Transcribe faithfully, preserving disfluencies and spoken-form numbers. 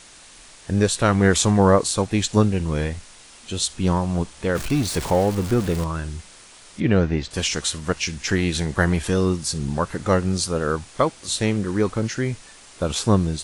And this time we are somewhere out Southeast London way, just beyond what they are pleased to call the building line. You know, these districts of wretched trees and grimy fields and market gardens that are about the same to real country that a slum is